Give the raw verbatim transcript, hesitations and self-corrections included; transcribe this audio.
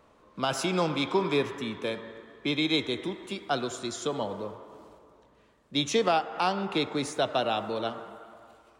Ma se non vi convertite, perirete tutti allo stesso modo. Diceva anche questa parabola: